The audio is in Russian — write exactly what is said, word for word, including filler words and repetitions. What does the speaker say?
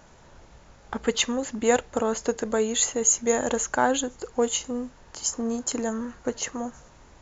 а почему сбер просто ты боишься о себе расскажет очень теснителям почему